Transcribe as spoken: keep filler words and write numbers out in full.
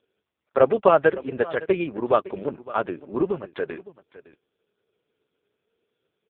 பிரபுபாதர் இந்த சட்டையை உருவாக்கும் முன் அது உருவமற்றது.